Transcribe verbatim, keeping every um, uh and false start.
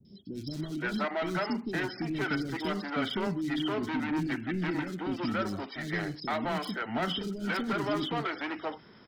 Les amalgames ainsi que les stigmatisations qui sont devenues depuis deux mille douze leur quotidien. Avant ces marches, l'intervention des hélicoptères